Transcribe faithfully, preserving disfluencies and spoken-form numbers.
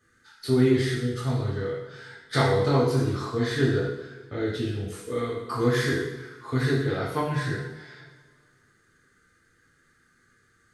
作为一个视频创作者，找到自己合适的呃这种呃格式、合适的表达方式，